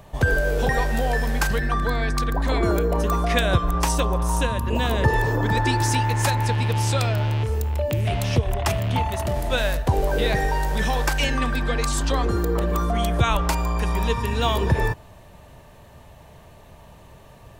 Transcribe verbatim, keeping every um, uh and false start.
Whole lot more when we bring the words to the curb. To the curb, so absurd, the nerd. With a deep-seated sense of the absurd. Make sure what we give is preferred. Yeah, we hold in and we got it strong. And we breathe out, cause we're living long.